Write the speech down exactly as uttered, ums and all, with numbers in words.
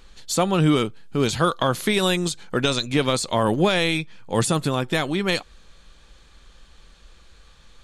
someone who who has hurt our feelings or doesn't give us our way or something like that, we may